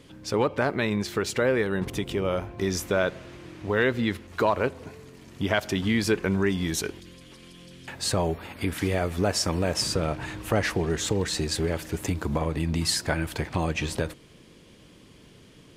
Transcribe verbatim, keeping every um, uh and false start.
So what that means for Australia in particular is that wherever you've got it, you have to use it and reuse it. So if we have less and less uh, freshwater sources, we have to think about in these kind of technologies that